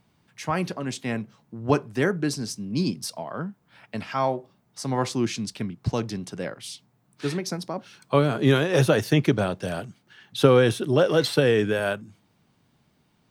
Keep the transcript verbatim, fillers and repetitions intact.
trying to understand what their business needs are and how some of our solutions can be plugged into theirs. Does it make sense, Bob? Oh, yeah. You know, as I think about that, so as let, let's say that